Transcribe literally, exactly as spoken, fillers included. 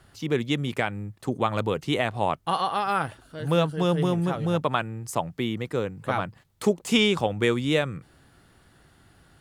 ที่เบลเยียมมีการถูกวางระเบิดที่แอร์พอร์ตอ๋อๆๆเมื่อเมื่อเมื่อเมื่อประมาณสองปีไม่เกินประมาณทุกที่ของเบลเยียม